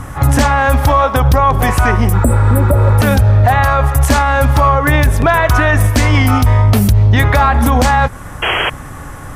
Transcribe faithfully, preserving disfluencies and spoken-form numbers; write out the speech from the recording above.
Time for the prophecy, to have time for His Majesty. You got to have